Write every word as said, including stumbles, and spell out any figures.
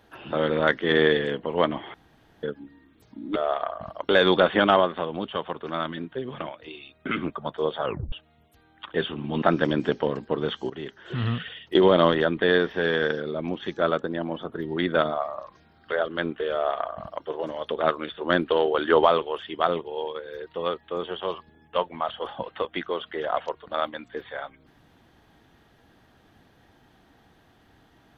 La verdad que, pues bueno, la, la educación ha avanzado mucho, afortunadamente, y bueno, y como todos sabemos, es un constantemente por, por descubrir. Uh-huh. Y bueno, y antes eh, la música la teníamos atribuida realmente a, pues bueno, a tocar un instrumento, o el yo valgo, si valgo, eh, todo, todos esos dogmas o, o tópicos que afortunadamente se han